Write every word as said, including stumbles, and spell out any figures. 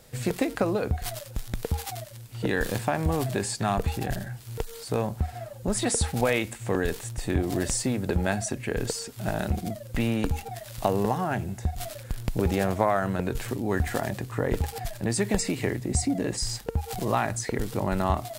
If you take a look here, if I move this knob here, so let's just wait for it to receive the messages and be aligned with the environment that we're trying to create. And as you can see here, do you see this lights here going on